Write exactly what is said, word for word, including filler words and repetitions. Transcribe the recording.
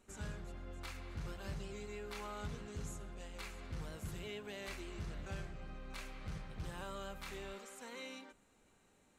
But I didn't want to listen, babe. Wasn't ready to learn, and now I feel the same.